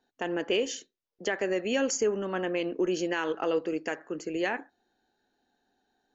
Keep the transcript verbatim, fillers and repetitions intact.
Tanmateix, ja que devia el seu nomenament original a l'autoritat conciliar,